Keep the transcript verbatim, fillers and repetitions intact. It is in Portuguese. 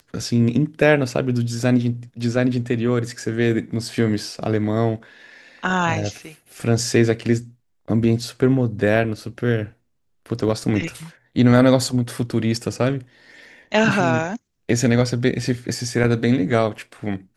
assim, interno, sabe? Do design de, design de interiores que você vê nos filmes alemão, Ai, é, sim. francês, aqueles ambientes super modernos, super. Puta, eu gosto muito. Sim. E não é um negócio muito futurista, sabe? Enfim, Aham. esse negócio é bem, esse, esse seriado é bem legal, tipo.